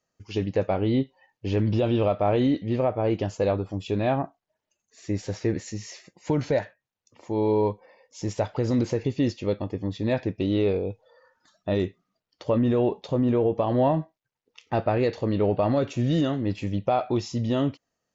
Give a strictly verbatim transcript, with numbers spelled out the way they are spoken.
Du coup, j'habite à Paris. J'aime bien vivre à Paris. Vivre à Paris avec un salaire de fonctionnaire, c'est, ça se fait, c'est, faut le faire. Faut, c'est, ça représente des sacrifices. Tu vois, quand t'es fonctionnaire, t'es payé, euh, allez, trois mille euros, trois mille euros par mois. À Paris, à trois mille euros par mois, tu vis, hein, mais tu vis pas aussi bien